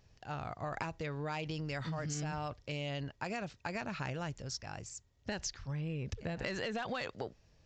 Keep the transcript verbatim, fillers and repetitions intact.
uh, are out there writing their hearts mm-hmm. out, and I gotta I gotta highlight those guys. That's great. Yeah. That is, is that what